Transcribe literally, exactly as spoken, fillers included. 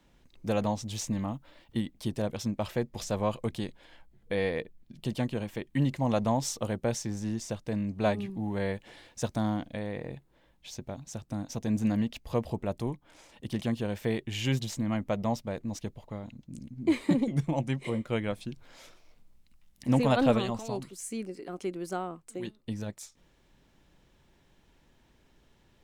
de la danse, du cinéma, et qui était la personne parfaite pour savoir, OK, euh, quelqu'un qui aurait fait uniquement de la danse n'aurait pas saisi certaines blagues mmh. ou euh, certains, euh, je sais pas, certains, certaines dynamiques propres au plateau. Et quelqu'un qui aurait fait juste du cinéma et pas de danse, ben, dans ce cas, pourquoi demander pour une chorégraphie? Donc, c'est on a travaillé ensemble. C'est aussi entre les deux arts. T'sais. Oui, exact.